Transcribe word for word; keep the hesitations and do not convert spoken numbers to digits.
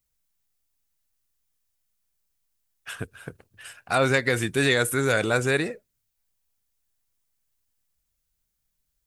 Ah, o sea que así te llegaste a ver la serie.